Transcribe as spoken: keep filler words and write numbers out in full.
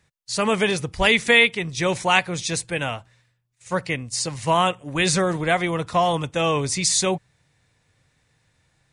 Some of it is the play fake, and Joe Flacco's just been a freaking savant, wizard, whatever you want to call him at those. He's so